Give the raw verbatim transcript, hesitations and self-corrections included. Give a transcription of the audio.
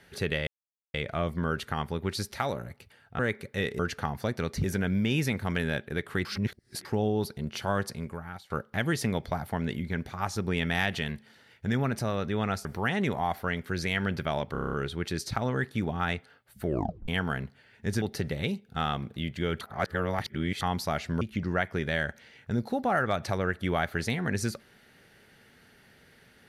today of Merge Conflict, which is Telerik. Telerik Merge Conflict is an amazing company that, that creates controls and charts and graphs for every single platform that you can possibly imagine. And they want to tell they want us a brand new offering for Xamarin developers, which is Telerik U I for Xamarin. It's available today. Um, you go to com slash merge you directly there. And the cool part about Telerik U I for Xamarin is this